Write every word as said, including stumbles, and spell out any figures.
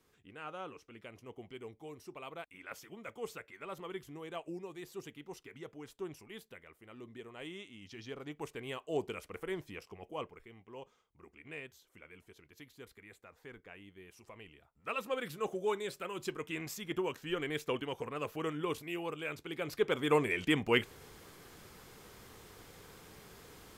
Y nada, los Pelicans no cumplieron con su palabra. Y la segunda cosa, que Dallas Mavericks no era uno de esos equipos que había puesto en su lista, que al final lo enviaron ahí y J J Redick pues tenía otras preferencias, como cual, por ejemplo, Brooklyn Nets, Philadelphia setenta y seis ers, quería estar cerca ahí de su familia. Dallas Mavericks no jugó en esta noche, pero quien sí que tuvo acción en esta última jornada fueron los New Orleans Pelicans, que perdieron en el tiempo extra